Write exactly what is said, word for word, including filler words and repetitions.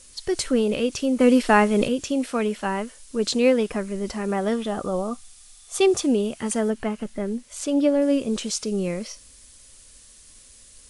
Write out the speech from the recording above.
Between eighteen thirty-five and eighteen forty-five, which nearly cover the time I lived at Lowell, seem to me, as I look back at them, singularly interesting years.